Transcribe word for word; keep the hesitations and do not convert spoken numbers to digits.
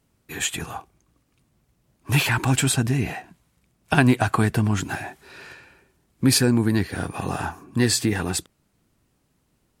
Ještilo. Nechápal, čo sa deje. Ani ako je to možné. Myseľ mu vynechávala, nestíhala.